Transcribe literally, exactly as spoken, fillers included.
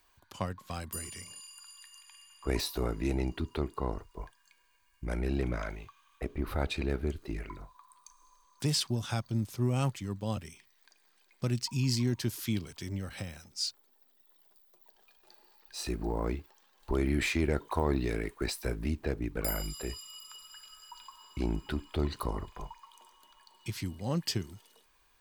part vibrating. Questo avviene in tutto il corpo, ma nelle mani è più facile avvertirlo. This will happen throughout your body, but it's easier to feel it in your hands. Se vuoi, puoi riuscire a cogliere questa vita vibrante in tutto il corpo. If you want to,